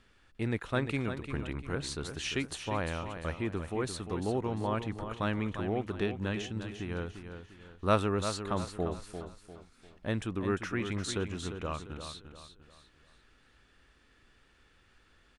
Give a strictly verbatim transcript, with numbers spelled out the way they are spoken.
In the clanking of the printing press, as the sheets fly out, I hear the voice of the Lord Almighty proclaiming to all the dead nations of the earth, Lazarus, come forth, and to the retreating surges of darkness,